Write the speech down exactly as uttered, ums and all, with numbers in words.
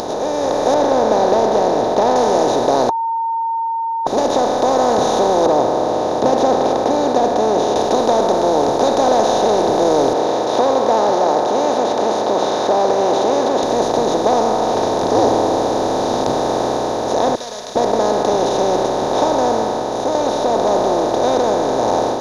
legyen teljesben, ne csak parancsszóra, ne csak küldetés tudatból, kötelességből szolgálják Jézus Krisztussal és Jézus Krisztusban az emberek megmentését, hanem fölszabadult örömmel.